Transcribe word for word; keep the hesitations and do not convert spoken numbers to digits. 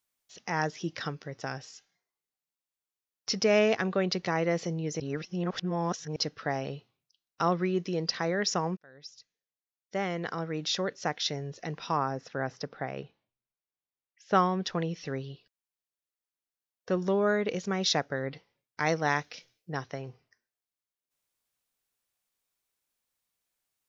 as He comforts us. Today, I'm going to guide us in using to pray. I'll read the entire psalm first, then I'll read short sections and pause for us to pray. Psalm twenty-three. The Lord is my shepherd, I lack nothing.